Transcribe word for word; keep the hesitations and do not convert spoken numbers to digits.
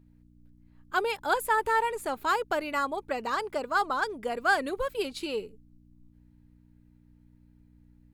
અમે અસાધારણ સફાઈ પરિણામો પ્રદાન કરવામાં ગર્વ અનુભવીએ છીએ.